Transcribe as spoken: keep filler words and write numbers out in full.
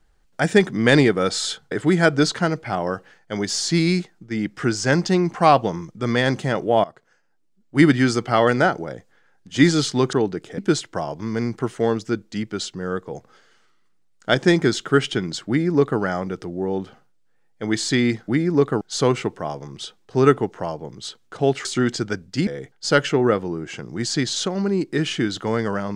I think many of us, if we had this kind of power and we see the presenting problem, the man can't walk, we would use the power in that way. Jesus looks at the deepest problem and performs the deepest miracle. I think as Christians, we look around at the world and we see, we look at social problems, political problems, culture through to the deep sexual revolution. We see so many issues going around